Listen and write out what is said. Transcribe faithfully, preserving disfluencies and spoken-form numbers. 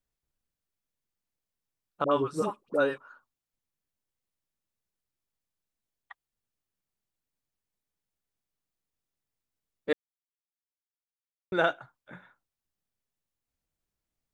اه بالظبط ايوه. لا.